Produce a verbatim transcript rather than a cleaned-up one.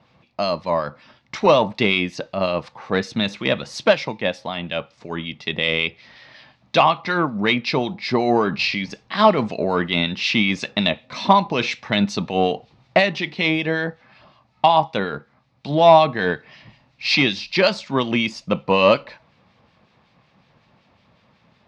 of our twelve days of Christmas. We have a special guest lined up for you today. Doctor Rachel George. She's out of Oregon. She's an accomplished principal, educator, author, blogger. She has just released the book,